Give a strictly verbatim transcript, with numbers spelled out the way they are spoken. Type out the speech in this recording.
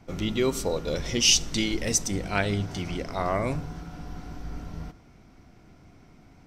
A video for the H D S D I D V R